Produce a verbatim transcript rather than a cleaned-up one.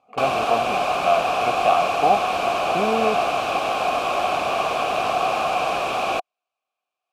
그런 물건도 있지만 그렇지 않고 그